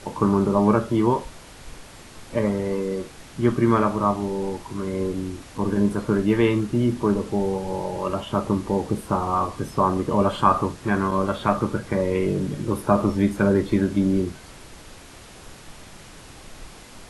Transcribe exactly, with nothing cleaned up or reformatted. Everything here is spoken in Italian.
col mondo lavorativo. E io prima lavoravo come organizzatore di eventi, poi dopo ho lasciato un po' questa, questo ambito, ho lasciato, mi hanno lasciato perché lo Stato svizzero ha deciso di